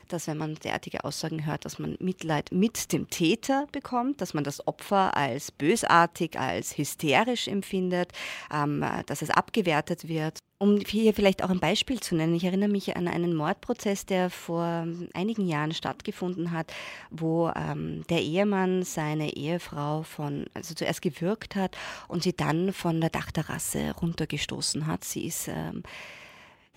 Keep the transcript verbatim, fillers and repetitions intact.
dass wenn man derartige Aussagen hört, dass man Mitleid mit dem Täter bekommt, dass man das Opfer als bösartig, als hysterisch empfindet, ähm, dass es abgewertet wird. Um hier vielleicht auch ein Beispiel zu nennen, ich erinnere mich an einen Mordprozess, der vor einigen Jahren stattgefunden hat, wo ähm, der Ehemann seine Ehefrau von, also zuerst gewürgt hat und sie dann von der Dachterrasse runtergestoßen hat. Sie ist ähm,